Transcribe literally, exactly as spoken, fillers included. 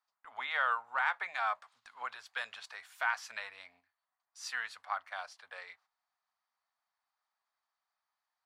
We are wrapping up what has been just a fascinating series of podcasts today.